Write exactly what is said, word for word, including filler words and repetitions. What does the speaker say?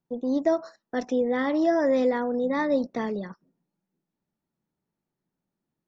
decidido partidario de la unidad de Italia.